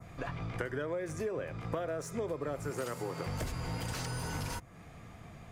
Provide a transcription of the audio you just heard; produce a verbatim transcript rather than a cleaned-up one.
Да. Так давай сделаем. Пора снова браться за работу.